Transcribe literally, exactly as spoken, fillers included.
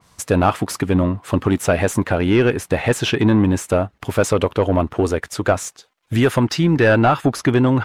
der Nachwuchsgewinnung von Polizei Hessen Karriere ist der hessische Innenminister Professor Doktor Roman Posek zu Gast. Wir vom Team der Nachwuchsgewinnung